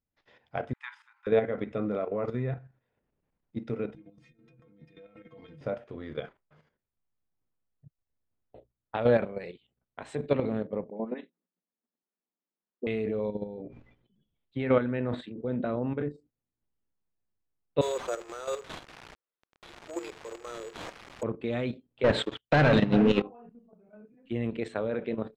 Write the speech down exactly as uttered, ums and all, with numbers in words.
A ti te ascenderé a capitán de la guardia y tu retribución te permitirá recomenzar tu vida. A ver, rey, acepto lo que me propone, pero quiero al menos cincuenta hombres, todos armados, uniformados, porque hay que asustar al enemigo. Tienen que saber que nuestro